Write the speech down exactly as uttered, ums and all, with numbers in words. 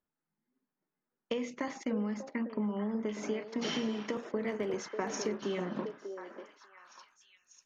Estas se muestran como un desierto infinito fuera del espacio-tiempo.